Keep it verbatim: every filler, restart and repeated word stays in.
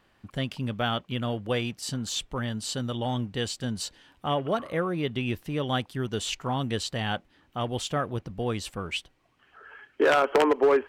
Thinking about, you know, weights and sprints and the long distance, uh, what area do you feel like you're the strongest at? Uh, we'll start with the boys first. Yeah, so on the boys